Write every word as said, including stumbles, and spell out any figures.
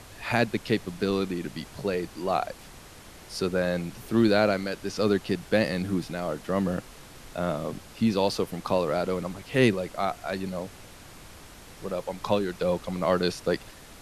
had the capability to be played live. So then through that, I met this other kid, Benton, who's now our drummer. Um, he's also from Colorado, and I'm like, hey, like, I, I you know, what up? I'm Collier Doak. I'm an artist. Like,